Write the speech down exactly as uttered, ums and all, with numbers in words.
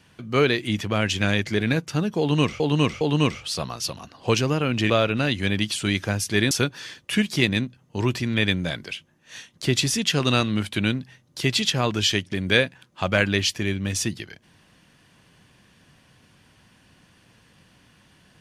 Böyle itibar cinayetlerine tanık olunur, olunur, olunur zaman zaman. Hocalar önceliklerine yönelik suikastlerin Türkiye'nin rutinlerindendir. Keçisi çalınan müftünün keçi çaldı şeklinde haberleştirilmesi gibi.